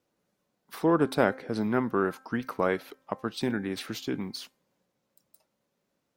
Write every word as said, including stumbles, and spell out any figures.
Florida Tech has a number of Greek life opportunities for students.